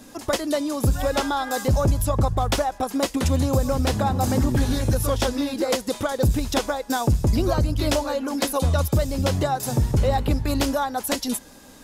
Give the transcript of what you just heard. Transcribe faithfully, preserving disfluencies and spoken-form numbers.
But in the news it's well among they only talk about rappers make tujuliwe no meganga. Man, you believe the social media is the brightest picture right now. Yingaki inkinga ongayilungisa without spending your data. Eyakhe impilo ingana attention